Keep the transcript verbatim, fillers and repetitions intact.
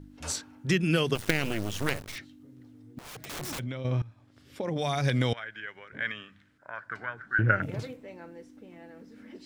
didn't know the family was rich. No, for a while I had no idea about any of the wealth we had. Everything on this piano is rich.